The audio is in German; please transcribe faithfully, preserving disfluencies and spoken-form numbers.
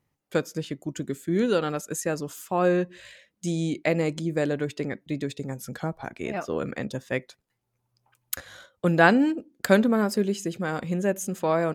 plötzliche gute Gefühl, sondern das ist ja so voll die Energiewelle, durch den, die durch den ganzen Körper geht, ja. so im Endeffekt. Und dann könnte man natürlich sich mal hinsetzen vorher